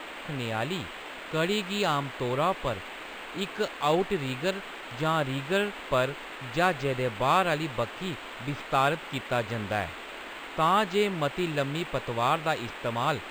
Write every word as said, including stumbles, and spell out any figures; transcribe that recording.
रक्खने आह्‌ली कड़ी गी आमतौरा पर इक आउटरिगर जां रिगर पर ज्हाजै दे बाह्‌र आह्‌ली बक्खी विस्तारत कीता जंदा ऐ तां जे मती लम्मी पतवार दा इस्तेमाल